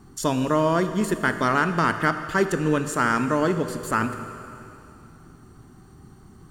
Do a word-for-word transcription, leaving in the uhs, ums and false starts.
สองร้อยยี่สิบแปดกว่าล้านบาทครับไพ่จำนวนสามร้อยหกสิบสาม